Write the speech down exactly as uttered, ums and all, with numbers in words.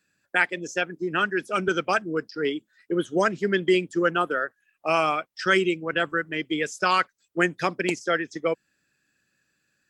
back in the seventeen hundreds under the buttonwood tree. It was one human being to another, uh, trading whatever it may be, a stock. When companies started to go